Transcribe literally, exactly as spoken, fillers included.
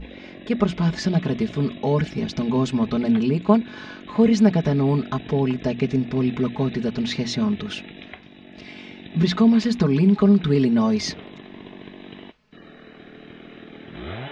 και προσπάθησαν να κρατηθούν όρθια στον κόσμο των ενηλίκων χωρίς να κατανοούν απόλυτα και την πολυπλοκότητα των σχέσεών τους. Βρισκόμαστε στο Λίνκολν του Illinois.